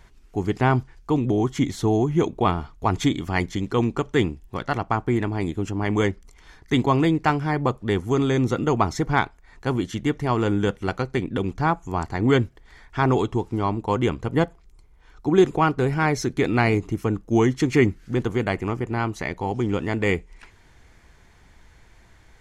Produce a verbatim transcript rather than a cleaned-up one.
của Việt Nam công bố chỉ số hiệu quả quản trị và hành chính công cấp tỉnh, gọi tắt là pê a pê i năm hai không hai không. Tỉnh Quảng Ninh tăng hai bậc để vươn lên dẫn đầu bảng xếp hạng. Các vị trí tiếp theo lần lượt là các tỉnh Đồng Tháp và Thái Nguyên. Hà Nội thuộc nhóm có điểm thấp nhất. Cũng liên quan tới hai sự kiện này thì phần cuối chương trình, biên tập viên Đài Tiếng nói Việt Nam sẽ có bình luận nhan đề